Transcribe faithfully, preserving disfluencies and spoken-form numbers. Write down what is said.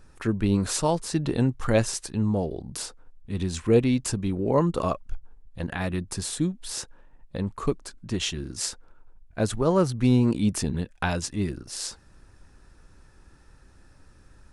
After being salted and pressed in molds, it is ready to be warmed up and added to soups and cooked dishes, as well as being eaten as is.